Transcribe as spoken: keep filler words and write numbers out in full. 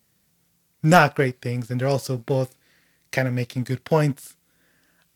not great things, and they're also both kind of making good points.